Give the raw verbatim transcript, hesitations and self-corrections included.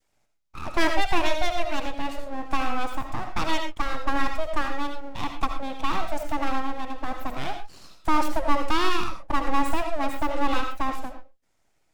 काफ़ी तरह के मेरे पास प्रयास होता है, पर एक बहुत ही कॉमन टेक्निक है जिसके बारे में मैंने बहुत सुना है। तो उसको बोलते हैं प्रोग्रेसिव मसल रिलैक्सेशन।